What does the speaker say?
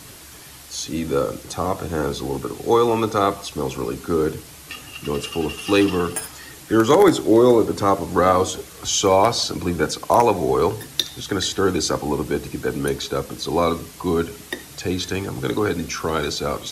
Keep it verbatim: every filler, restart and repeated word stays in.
See the top, it has a little bit of oil on the top. It smells really good. You know, it's full of flavor. There's always oil at the top of Rao's sauce. I believe that's olive oil. I'm just going to stir this up a little bit to get that mixed up. It's a lot of good tasting. I'm going to go ahead and try this out.